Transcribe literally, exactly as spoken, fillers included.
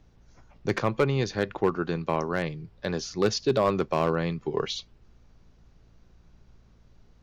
The company is headquartered in Bahrain and is listed on the Bahrain Bourse.